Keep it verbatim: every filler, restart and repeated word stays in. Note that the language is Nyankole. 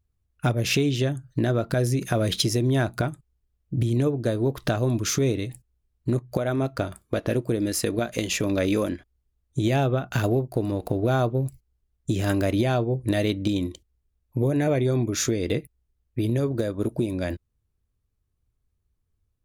Abashaija n'abakazi abahikize emyaka baine obugabe bw'okutaaha omu bushwere n'okukora amaka batarikuremesibwa enshonga yoona, yaaba ahabw'obukomooko bwabo, ihanga ryabo nari ediini. Boona bari omu bushwere baine obugabe burikwingana.